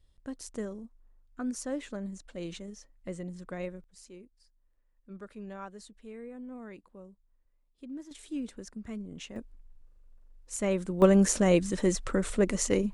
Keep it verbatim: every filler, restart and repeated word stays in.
But still, unsocial in his pleasures, as in his graver pursuits, and brooking neither superior nor equal, he admitted few to his companionship, save the willing slaves of his profligacy.